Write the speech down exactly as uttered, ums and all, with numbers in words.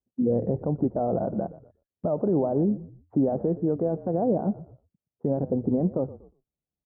Y es, es complicado, la verdad. No, pero igual, si ya se decidió quedarse acá, ya, sin arrepentimientos.